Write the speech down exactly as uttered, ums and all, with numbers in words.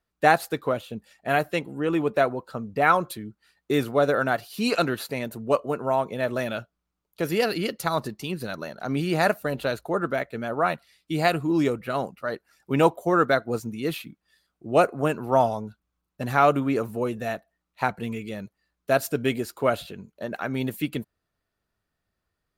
That's the question. And I think really what that will come down to is whether or not he understands what went wrong in Atlanta, because he had he had talented teams in Atlanta. I mean, he had a franchise quarterback in Matt Ryan. He had Julio Jones, right? We know quarterback wasn't the issue. What went wrong, and how do we avoid that happening again? That's the biggest question. And I mean, if he can